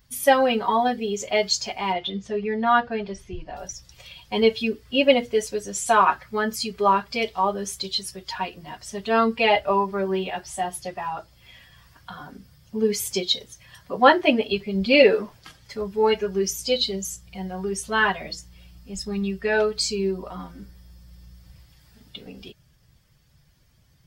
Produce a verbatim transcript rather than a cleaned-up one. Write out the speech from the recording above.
sewing all of these edge to edge, and so you're not going to see those. And if you, even if this was a sock, once you blocked it, all those stitches would tighten up. So don't get overly obsessed about um, loose stitches. But one thing that you can do to avoid the loose stitches and the loose ladders is when you go to um, doing deep.